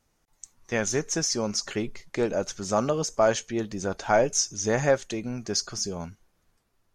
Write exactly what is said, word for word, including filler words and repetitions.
Der Sezessionskrieg gilt als besonderes Beispiel dieser teils sehr heftigen Diskussion.